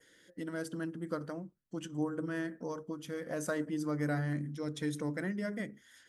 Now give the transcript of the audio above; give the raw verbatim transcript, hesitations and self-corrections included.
investment भी करता हूँ कुछ गोल्ड में, और कुछ एस आई पीज वगैरह हैं जो अच्छे स्टॉक हैं इंडिया के,